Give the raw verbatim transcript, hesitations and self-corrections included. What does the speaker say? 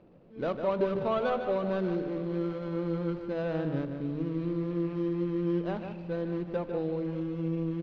لقد خلقنا الإنسان في أحسن تقويم